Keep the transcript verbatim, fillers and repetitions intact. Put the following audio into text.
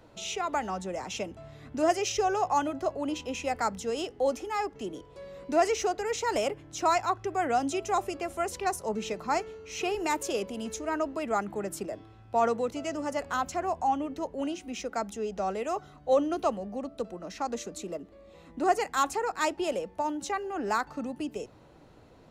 সবার নজরে আসেন। দু হাজার ষোলো অনূর্ধ্ব উনিশ এশিয়া কাপ জয়ী অধিনায়ক তিনি। দু হাজার সতেরো সালের ছয় অক্টোবর রঞ্জি ট্রফিতে ফার্স্ট ক্লাস অভিষেক হয়, সেই ম্যাচে তিনি চুরানব্বই রান করেছিলেন। পরবর্তীতে দু হাজার আঠারো অনূর্ধ্ব উনিশ বিশ্বকাপ জয়ী দলেরও অন্যতম গুরুত্বপূর্ণ সদস্য ছিলেন। দু হাজার আঠারো আইপিএলে পঞ্চান্ন লাখ রুপিতে